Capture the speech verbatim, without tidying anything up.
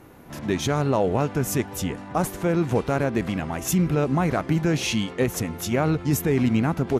deja la o altă secție. Astfel, votarea devine mai simplă, mai rapidă și, esențial, este eliminată